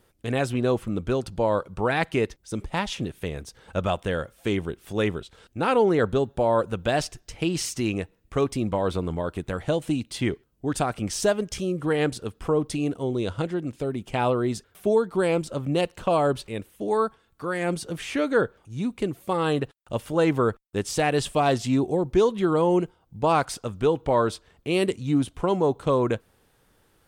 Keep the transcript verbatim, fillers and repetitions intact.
And as we know from the Built Bar bracket, some passionate fans about their favorite flavors. Not only are Built Bar the best tasting protein bars on the market, they're healthy too. We're talking seventeen grams of protein, only one hundred thirty calories, four grams of net carbs, and four grams of sugar. You can find a flavor that satisfies you or build your own box of Built Bars and use promo code